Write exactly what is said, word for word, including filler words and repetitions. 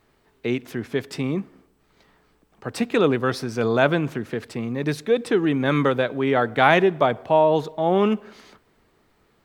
eight through fifteen, particularly verses eleven through fifteen, it is good to remember that we are guided by Paul's own